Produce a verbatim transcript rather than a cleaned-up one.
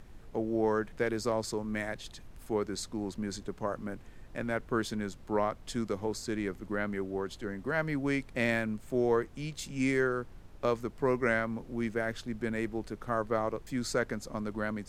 award that is also matched for the school's music department, and that person is brought to the host city of the Grammy Awards during Grammy Week. And for each year of the program, we've actually been able to carve out a few seconds on the Grammy